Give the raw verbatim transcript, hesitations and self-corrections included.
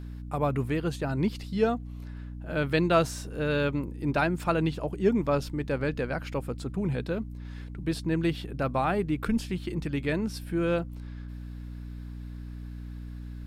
Aber du wärst ja nicht hier, äh, wenn das äh, in deinem Falle nicht auch irgendwas mit der Welt der Werkstoffe zu tun hätte. Du bist nämlich dabei, die künstliche Intelligenz für